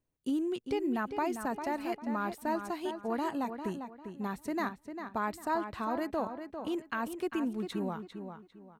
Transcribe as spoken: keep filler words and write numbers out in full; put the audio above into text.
ᱤᱧ ᱢᱤᱫᱴᱟᱝ ᱱᱟᱯᱟᱭ ᱥᱟᱪᱟᱨᱦᱮᱫ ᱢᱟᱨᱥᱟᱞ ᱥᱟᱹᱦᱤᱡ ᱚᱲᱟᱜ ᱞᱟᱹᱠᱛᱤ᱾ ᱱᱟᱥᱮᱱᱟᱜ ᱯᱟᱨᱥᱟᱞ ᱴᱷᱟᱶ ᱨᱮᱫᱚ ᱤᱧ ᱟᱥᱠᱮᱛᱤᱧ ᱵᱩᱡᱷᱟᱹᱣᱟ᱾